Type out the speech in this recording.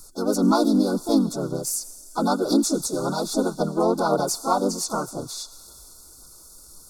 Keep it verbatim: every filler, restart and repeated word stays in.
It was a mighty near thing, Jervis. Another inch or two, and I should have been rolled out as flat as a starfish.